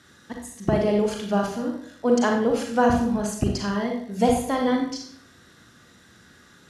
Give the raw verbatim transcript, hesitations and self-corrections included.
Arzt bei der Luftwaffe und am Luftwaffenhospital Westerland